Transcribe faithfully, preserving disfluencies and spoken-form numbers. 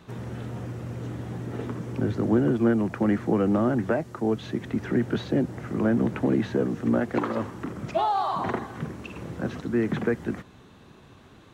There's the winners, Lendl twenty-four to nine, backcourt sixty-three percent for Lendl, twenty-seven for McEnroe. That's to be expected.